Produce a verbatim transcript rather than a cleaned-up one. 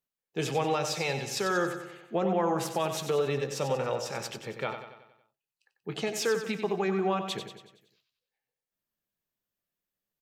There's one less hand to serve, one more responsibility that someone else has to pick up. We can't serve people the way we want to.